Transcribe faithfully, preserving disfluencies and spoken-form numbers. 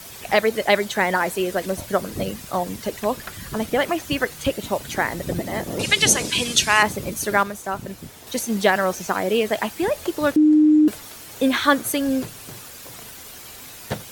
every every trend I see is like most predominantly on TikTok, and I feel like my favorite TikTok trend at the minute, or even just like Pinterest and Instagram and stuff, and just in general society, is like I feel like people are enhancing